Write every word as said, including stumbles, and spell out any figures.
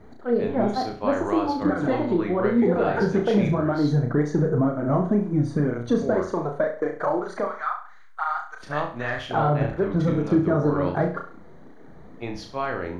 And Musa Vairaz are globally recognized achievers. The thing is, my money's in aggressive at the moment, and I'm thinking conservative, just Four. based on the fact that gold is going up. Uh, the Top fact, national uh, anthem tune of the world. Inspiring